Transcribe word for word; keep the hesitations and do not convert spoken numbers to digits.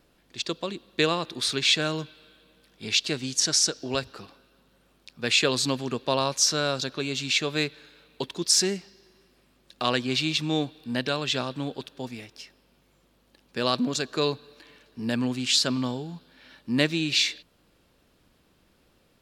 Když to Pilát uslyšel, ještě více se ulekl. Vešel znovu do paláce a řekl Ježíšovi, odkud jsi? Ale Ježíš mu nedal žádnou odpověď. Pilát mu řekl, nemluvíš se mnou? Nevíš,